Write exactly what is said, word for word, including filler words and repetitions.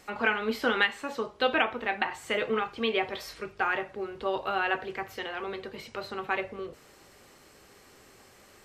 ancora non mi sono messa sotto, però potrebbe essere un'ottima idea per sfruttare appunto uh, l'applicazione, dal momento che si possono fare comunque